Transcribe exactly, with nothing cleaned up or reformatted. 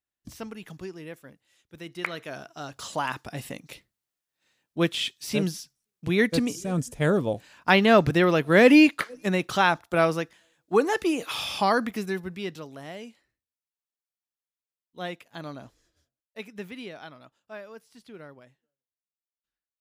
somebody completely different, but they did like a, a clap, I think, which seems That's, weird to me. Sounds terrible. I know, but they were like, ready? And they clapped, but I was like, wouldn't that be hard because there would be a delay? Like, I don't know. Like the video, I don't know. All right, let's just do it our way.